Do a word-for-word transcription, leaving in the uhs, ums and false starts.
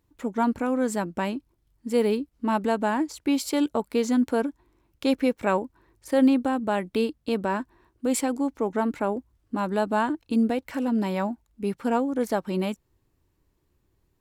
प्रग्रामफ्राव रोजाबबाय, जेरै माब्लाबा स्पिसेयेल अकेजनफोर, केफेफ्राव, सोरनिबा बार्थडे एबा बैसागु प्रग्रामफ्राव, माब्लाबा इनभाइट खालामनायाव बेफोराव रोजाबहैनाय।